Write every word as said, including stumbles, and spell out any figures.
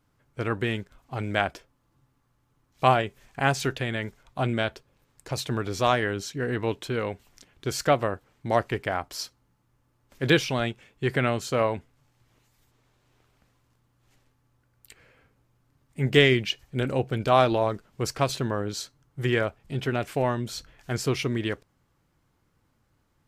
that are being unmet. By ascertaining unmet customer desires, you're able to discover market gaps. Additionally, you can also engage in an open dialogue with customers via internet forums and social media.